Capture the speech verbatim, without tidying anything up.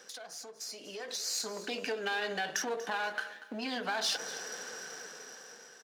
Assoziiert zum regionalen Naturpark Mielwasch.